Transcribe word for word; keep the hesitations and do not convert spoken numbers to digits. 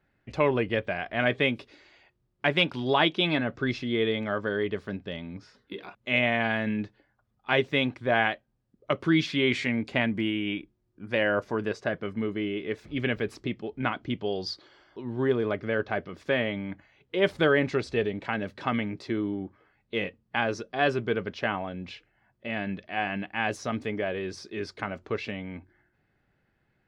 I totally get that. And I think I think liking and appreciating are very different things. Yeah. And I think that appreciation can be there for this type of movie, if even if it's people not people's really like their type of thing, if they're interested in kind of coming to it as as a bit of a challenge and and as something that is is kind of pushing